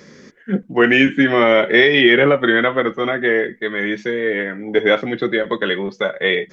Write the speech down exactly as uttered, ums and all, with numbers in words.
Buenísima. Ey, eres la primera persona que, que me dice desde hace mucho tiempo que le gusta. Eh,